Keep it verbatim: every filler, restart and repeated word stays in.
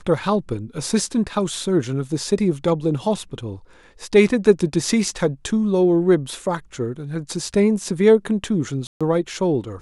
Doctor Halpin, assistant house surgeon of the City of Dublin Hospital, stated that the deceased had two lower ribs fractured and had sustained severe contusions of the right shoulder.